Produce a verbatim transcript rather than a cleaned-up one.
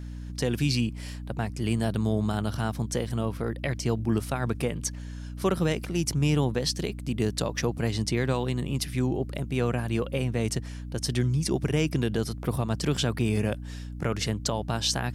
Televisie. Dat maakte Linda de Mol maandagavond tegenover R T L Boulevard bekend. Vorige week liet Merel Westrik, die de talkshow presenteerde, al in een interview op N P O Radio één weten dat ze er niet op rekende dat het programma terug zou keren. Producent Talpa staakte